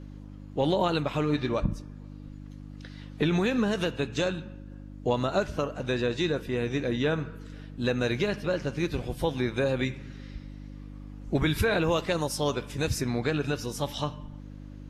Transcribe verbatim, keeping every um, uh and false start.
والله أعلم بحاله دلوقتي. المهم هذا الدجال وما أكثر الدجاجيل في هذه الأيام. لما رجعت بقى لتثرية الحفاظ للذهبي، وبالفعل هو كان صادق في نفس المجلد نفس الصفحة،